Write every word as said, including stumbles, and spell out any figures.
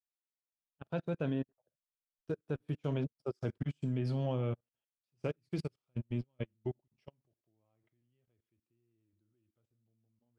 Après, toi, ta, mais- ta, ta future maison, ça serait plus une maison. euh, c'est ça, est-ce que ça serait une maison avec beaucoup de chambres pour pouvoir accueillir et fêter et, de- et passer de bons moments